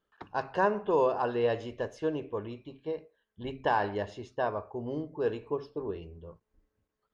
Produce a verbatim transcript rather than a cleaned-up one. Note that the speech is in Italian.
Accanto alle agitazioni politiche, l'Italia si stava comunque ricostruendo.